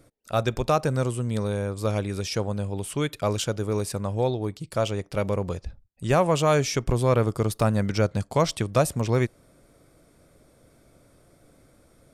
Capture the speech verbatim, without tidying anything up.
А депутати не розуміли взагалі, за що вони голосують, а лише дивилися на голову, який каже, як треба робити. Я вважаю, що прозоре використання бюджетних коштів дасть можливість